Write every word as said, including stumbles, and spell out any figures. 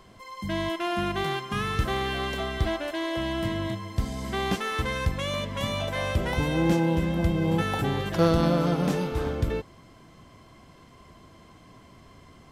Como ocultar